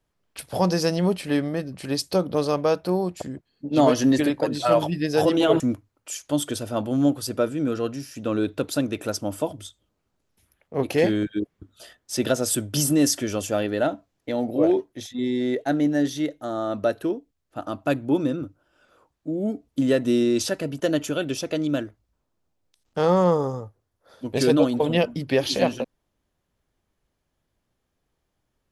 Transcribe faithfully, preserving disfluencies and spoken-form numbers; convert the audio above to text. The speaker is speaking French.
Tu prends des animaux, tu les mets, tu les stockes dans un bateau, tu... Non, je J'imagine ne les que les stocke pas. conditions de vie Alors, des animaux... premièrement, tu me- je pense que ça fait un bon moment qu'on s'est pas vu, mais aujourd'hui, je suis dans le top cinq des classements Forbes. Et Ok. que c'est grâce à ce business que j'en suis arrivé là. Et en Ouais. gros, j'ai aménagé un bateau, enfin un paquebot même, où il y a des chaque habitat naturel de chaque animal. Ah. Mais Donc euh, ça doit non, te ils ne sont... revenir hyper je- cher. je-